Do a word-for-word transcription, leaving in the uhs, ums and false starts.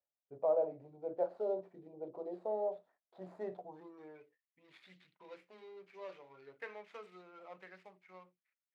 de parler avec de nouvelles personnes, tu fais des nouvelles connaissances, qui sait trouver une, une fille qui te correspond, tu vois, genre, il y a tellement de choses euh, intéressantes, tu vois.